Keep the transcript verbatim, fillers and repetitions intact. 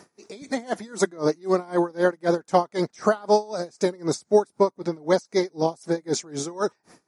eight and a half years ago that you and I were there together talking travel, uh, standing in the sports book within the Westgate Las Vegas Resort.